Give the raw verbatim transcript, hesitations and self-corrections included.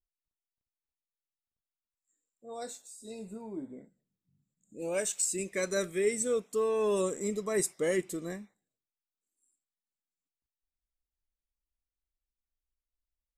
Eu acho que sim, viu, William? Eu acho que sim, cada vez eu tô indo mais perto, né?